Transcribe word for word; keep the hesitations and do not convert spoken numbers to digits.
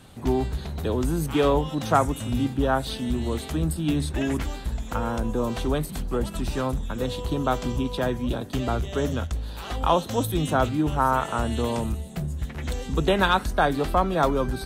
ago, there was this girl who traveled to Libya. She was twenty years old, and um, she went into prostitution, and then she came back with H I V and came back pregnant. I was supposed to interview her, and um, but then I asked her, is your family aware of this?